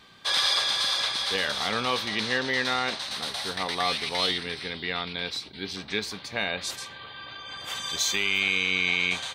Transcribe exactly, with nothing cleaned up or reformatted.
There. I don't know if you can hear me or not. Not sure how loud the volume is going to be on this. This is just a test to see